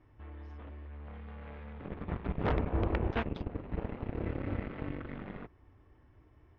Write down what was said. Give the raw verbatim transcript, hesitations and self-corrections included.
Tack.